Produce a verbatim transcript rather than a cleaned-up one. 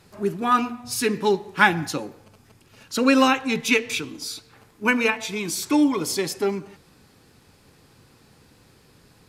with one simple hand tool. So we're like the Egyptians. When we actually install a system,